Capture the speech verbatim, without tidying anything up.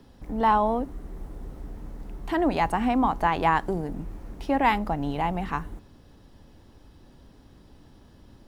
แล้วถ้าหนูอยากจะให้หมอจ่ายยาอื่นที่แรงกว่านี้ได้ไหมคะ